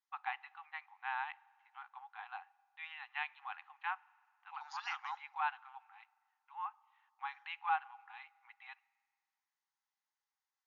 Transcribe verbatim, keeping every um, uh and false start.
Và cái tấn công nhanh của Nga ấy thì nó lại có một cái là tuy là nhanh nhưng mà lại không chắc. Tức là có thể mày đi qua được cái vùng đấy, đúng không? Mày đi qua được vùng đấy, mày tiến